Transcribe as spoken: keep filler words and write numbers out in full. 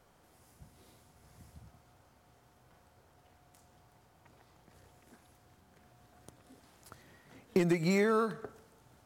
In the year